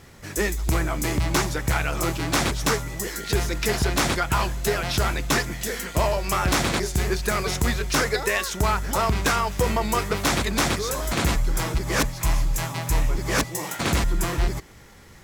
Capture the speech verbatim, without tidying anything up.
And when I make moves, I got a hundred niggas with me, just in case a nigga out there trying to get me. All my niggas is down to squeeze a trigger. That's why I'm down for my motherfucking niggas.